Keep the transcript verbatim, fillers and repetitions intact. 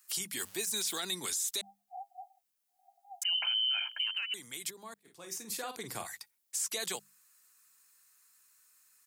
Keep your business running with Stay. A major marketplace and shopping cart. Schedule.